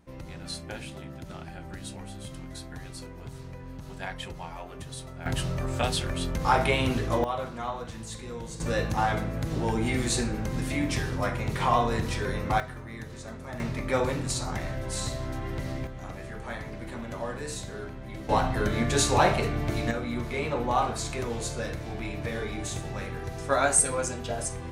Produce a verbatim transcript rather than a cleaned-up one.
and especially did not have resources to experience it with, with actual biologists, with actual professors. I gained a lot of knowledge and skills that I will use in the future, like in college or in my career, because I'm planning to go into science. Um, if you're planning to become an artist, or you want, or you just like it, you know, you gain a lot of skills that will be very useful later. For us, it wasn't just